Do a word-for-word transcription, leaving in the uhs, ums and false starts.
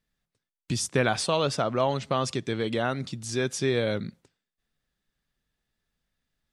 Puis c'était la sœur de sa blonde, je pense, qui était végane, qui disait, tu sais... Euh,